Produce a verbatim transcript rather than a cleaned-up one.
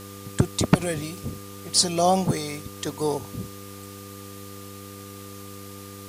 to Tipperary, it's a long way to go.